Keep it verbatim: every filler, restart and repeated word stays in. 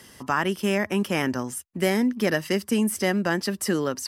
body care, and candles. Then get a fifteen-stem bunch of tulips